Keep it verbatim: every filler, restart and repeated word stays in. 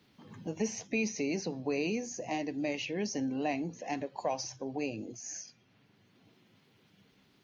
This species weighs and measures in length and across the wings.